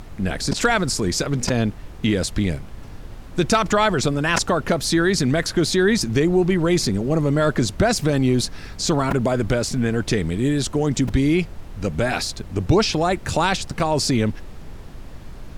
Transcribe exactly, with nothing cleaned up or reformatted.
next. It's Travis Lee, seven ten E S P N. The top drivers on the NASCAR Cup Series and Mexico Series, they will be racing at one of America's best venues, surrounded by the best in entertainment. It is going to be the best. The Busch Light Clash at the Coliseum.